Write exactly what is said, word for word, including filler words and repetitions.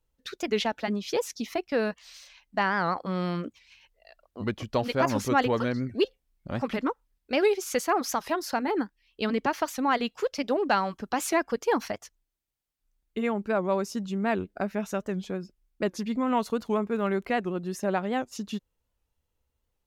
tout est déjà planifié, ce qui fait que ben, on, Mais tu t'enfermes un peu toi-même. Oui, ouais. complètement. Mais oui, c'est ça, on s'enferme soi-même et on n'est pas forcément à l'écoute et donc ben, on peut passer à côté en fait. Et on peut avoir aussi du mal à faire certaines choses. Bah, typiquement, là, on se retrouve un peu dans le cadre du salariat. Si tu